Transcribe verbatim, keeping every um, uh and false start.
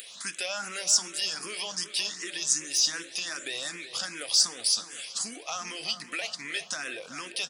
Plus tard, l'incendie est revendiqué et les initiales T A B M prennent leur sens. True Armoric Black Metal. L'enquête